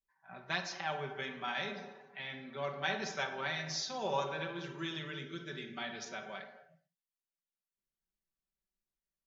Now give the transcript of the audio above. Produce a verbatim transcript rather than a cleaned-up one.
Uh, that's how we've been made, and God made us that way and saw that it was really, really good that He'd made us that way.